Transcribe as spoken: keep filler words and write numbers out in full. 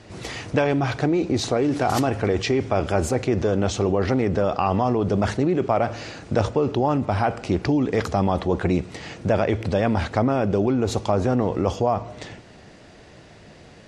د محکمې اسرائیل ته امر کړی چې په غزه کې د نسل وژنې د اعمالو د مخنیوي لپاره د خپل توان په حد کې ټول اقدامات وکړي. دغه ابتدایي محکمه د ولس قاضیانو لخوا